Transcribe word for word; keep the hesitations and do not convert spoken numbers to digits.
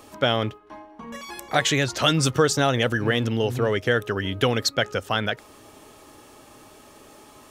found actually has tons of personality in every random little throwaway character where you don't expect to find that.